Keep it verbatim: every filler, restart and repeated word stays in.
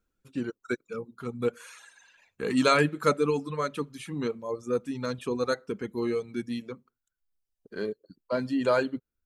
Geliyor direkt ya bu konuda. Ya, ilahi bir kader olduğunu ben çok düşünmüyorum abi. Zaten inanç olarak da pek o yönde değilim. Eee, bence ilahi bir